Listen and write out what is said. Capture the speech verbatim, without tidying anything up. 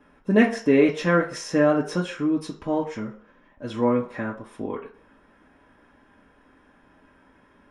The next day Carrick-Gassell had such rude sepulture as royal camp afforded.